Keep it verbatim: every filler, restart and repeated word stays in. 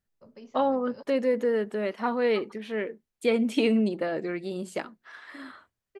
有悲伤的哦，歌。对对对对对，它会就是监听你的就是音响。